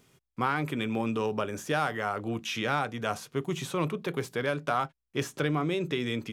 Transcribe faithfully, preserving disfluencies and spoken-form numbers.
ma anche nel mondo Balenciaga, Gucci, Adidas, per cui ci sono tutte queste realtà estremamente identificate